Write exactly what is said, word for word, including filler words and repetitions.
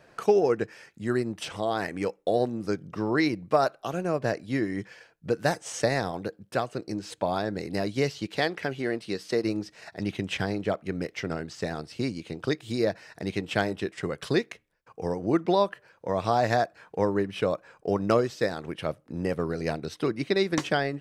chord, you're in time, you're on the grid. But I don't know about you, but that sound doesn't inspire me. Now, yes, you can come here into your settings and you can change up your metronome sounds here. You can click here and you can change it to a click or a woodblock or a hi-hat or a rib shot or no sound, which I've never really understood. You can even change